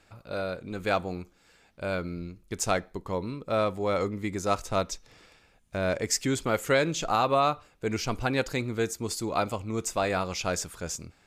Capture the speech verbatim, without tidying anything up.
äh, eine Werbung ähm, gezeigt bekommen, äh, wo er irgendwie gesagt hat, äh, excuse my French, aber wenn du Champagner trinken willst, musst du einfach nur zwei Jahre Scheiße fressen.